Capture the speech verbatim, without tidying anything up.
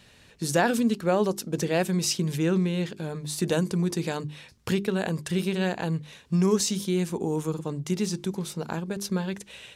Dus daar vind ik wel dat bedrijven misschien veel meer um, studenten moeten gaan prikkelen en triggeren en notie geven over van dit is de toekomst van de arbeidsmarkt.